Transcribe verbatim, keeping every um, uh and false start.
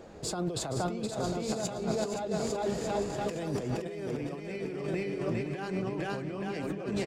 Santos Artigas, treinta y tres, Río Negro, Negro, Urano, Colonia y Flores.